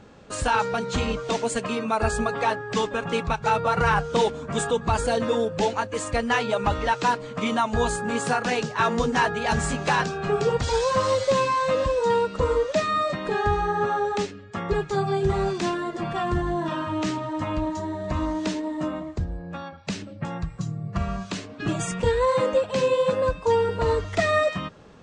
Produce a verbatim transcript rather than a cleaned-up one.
Sa panchito ko sa Gimaras magkadto, perti pa kabarato. Gusto pa sa lubong, antis kanaya maglakat. Ginamos ni Sareng, amo na di ang sikat. Mga panay ako nakat, napangailangan ka. Miskadiin ako magkat.